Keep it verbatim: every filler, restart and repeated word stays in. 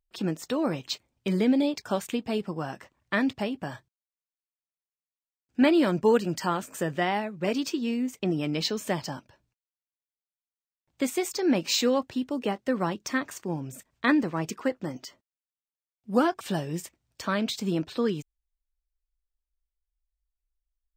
Document storage. Eliminate costly paperwork and paper. Many onboarding tasks are there, ready to use in the initial setup. The system makes sure people get the right tax forms and the right equipment. Workflows timed to the employee's